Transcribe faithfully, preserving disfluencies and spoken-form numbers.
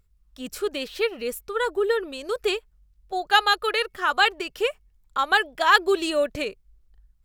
কিছু দেশের রেস্তোরাঁগুলোর মেনুতে পোকামাকড়ের খাবার দেখে আমার গা গুলিয়ে ওঠে।